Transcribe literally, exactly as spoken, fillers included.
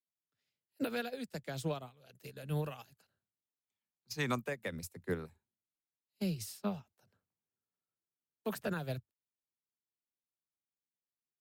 En ole vielä yhtäkään suoraan lyöntiin lyönyt ura-aikana. Siinä on tekemistä kyllä. Ei saatana. Onko tänään vielä